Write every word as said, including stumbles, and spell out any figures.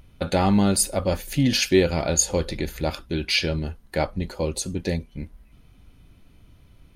damals aber viel schwerer als heutige Flachbildschirme, gab Nicole zu bedenken.